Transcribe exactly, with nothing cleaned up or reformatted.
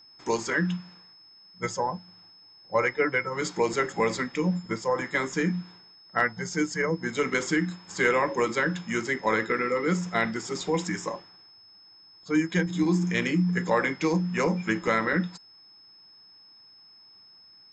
project, this all, Oracle Database Project version two, this all you can see. And this is here Visual Basic C R project using Oracle Database, and this is for C sharp. So you can use any according to your requirement.